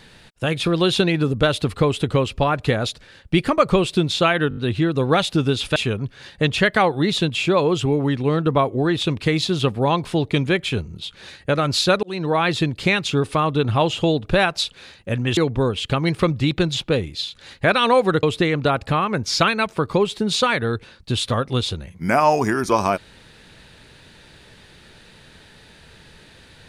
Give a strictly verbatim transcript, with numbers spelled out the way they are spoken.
Thanks for listening to the Best of Coast to Coast podcast. Become a Coast Insider to hear the rest of this session and check out recent shows where we learned about worrisome cases of wrongful convictions, an unsettling rise in cancer found in household pets, and mysterious bursts coming from deep in space. Head on over to coast a m dot com and sign up for Coast Insider to start listening. Now here's a high.